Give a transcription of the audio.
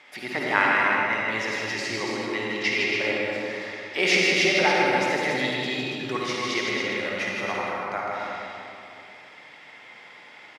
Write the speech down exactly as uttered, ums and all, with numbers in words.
italiane nel mese successivo, quindi nel dicembre. Esce in dicembre anche negli Stati Uniti il dodici dicembre del millenovecentonovanta.